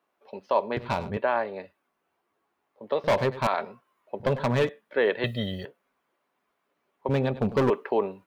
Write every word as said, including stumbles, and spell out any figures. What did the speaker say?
ผมสอบไม่ผ่านไม่ได้ไงผมต้องสอบให้ผ่านผมต้องทำให้เกรดให้ดีเพราะไม่งั้นผมก็หลุดทุน